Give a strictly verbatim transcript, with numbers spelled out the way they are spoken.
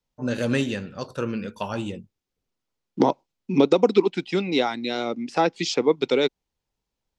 نغميا اكتر من ايقاعيا. ما ما ده برضو الاوتو تيون يعني مساعد فيه الشباب بطريقه